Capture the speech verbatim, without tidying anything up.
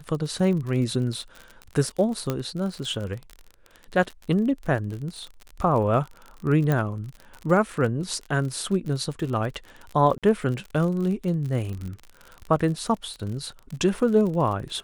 For the same reasons, this also is necessary, that independence, power, renown, reverence, and sweetness of delight are different only in name, but in substance differ nowise,